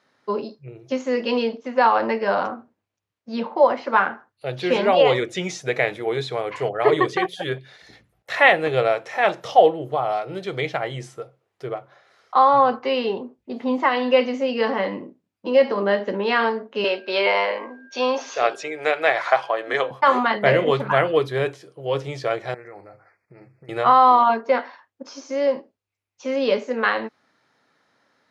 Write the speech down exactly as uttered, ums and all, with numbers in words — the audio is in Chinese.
嗯，就是给你制造那个疑惑是吧？嗯，就是让我有惊喜的感觉，我就喜欢有这种。然后有些剧太那个了，太套路化了，那就没啥意思，对吧？哦，对，你平常应该就是一个很应该懂得怎么样给别人惊喜啊，惊那那也还好，也没有浪漫的。反正我反正我觉得我挺喜欢看这种的，嗯，你呢？哦，这样，其实其实也是蛮